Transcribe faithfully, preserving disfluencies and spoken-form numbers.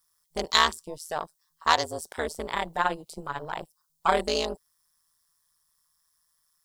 then ask yourself, how does this person add value to my life? Are they